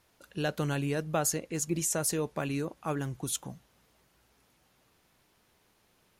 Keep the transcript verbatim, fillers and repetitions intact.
La tonalidad base es grisáceo pálido a blancuzco.